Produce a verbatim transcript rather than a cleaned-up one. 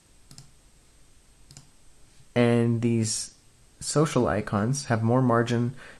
And these social icons have more margin